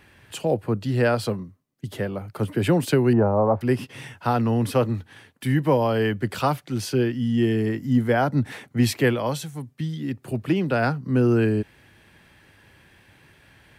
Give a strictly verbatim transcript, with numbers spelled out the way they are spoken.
tror på de her, som vi kalder konspirationsteorier, og i hvert fald ikke har nogen sådan dybere bekræftelse i, i verden. Vi skal også forbi et problem, der er med